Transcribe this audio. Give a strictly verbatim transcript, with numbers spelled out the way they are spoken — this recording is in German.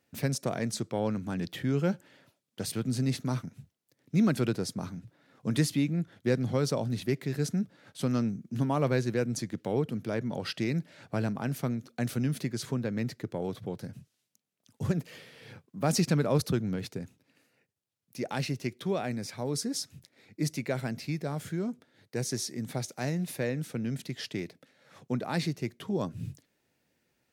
ein Fenster einzubauen und mal eine Türe. Das würden sie nicht machen. Niemand würde das machen. Und deswegen werden Häuser auch nicht weggerissen, sondern normalerweise werden sie gebaut und bleiben auch stehen, weil am Anfang ein vernünftiges Fundament gebaut wurde. Und was ich damit ausdrücken möchte, die Architektur eines Hauses ist die Garantie dafür, dass es in fast allen Fällen vernünftig steht. Und Architektur